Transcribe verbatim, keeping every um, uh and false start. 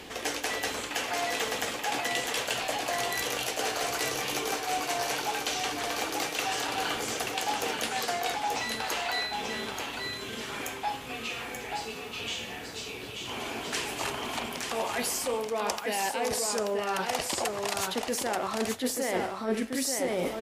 I so rock that. I so rock that. I so rock. Check this out. one hundred percent. one hundred percent.